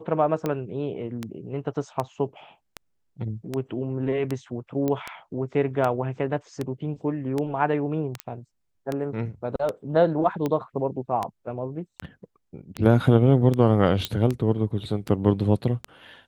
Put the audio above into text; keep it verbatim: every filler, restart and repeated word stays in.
فترة بقى مثلا ايه ال- ان انت تصحى الصبح مم. وتقوم لابس وتروح وترجع وهكذا، نفس الروتين كل يوم ما عدا يومين، فنتكلم. مم. فده ده لوحده ضغط برضه صعب، فاهم قصدي؟ لا خلي بالك برضو انا اشتغلت برضو كول سنتر برضو فترة.